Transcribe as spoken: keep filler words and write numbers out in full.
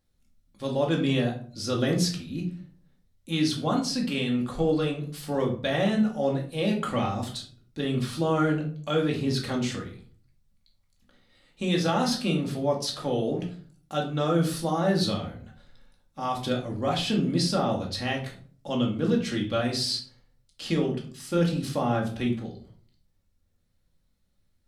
Volodymyr Zelensky is once again calling for a ban on aircraft being flown over his country. He is asking for what's called a no-fly zone after a Russian missile attack on a military base killed thirty-five people.